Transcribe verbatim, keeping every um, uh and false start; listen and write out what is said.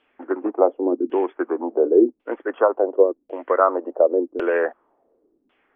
gândit la sumă de două sute de mii de lei, în special pentru a cumpăra medicamentele